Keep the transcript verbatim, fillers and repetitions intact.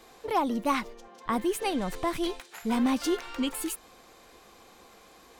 Realidad, à Disneyland Paris, la magie n'existe